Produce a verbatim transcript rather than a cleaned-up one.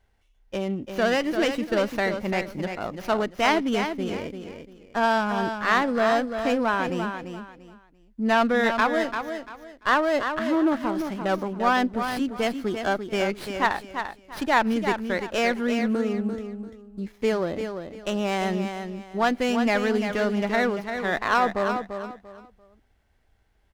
And, and so that just so makes you feel a certain feel connection to folks. So with that being said, um, I love Kehlani. Number, number I would, I would, I would, I don't know if I would say number one, but she definitely up there. She got, she got music for every mood. You feel it. And one thing that really drove me to her was her album.